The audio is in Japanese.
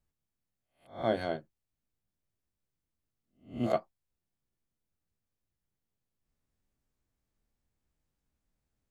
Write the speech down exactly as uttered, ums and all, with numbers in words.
はいはい。うん、あ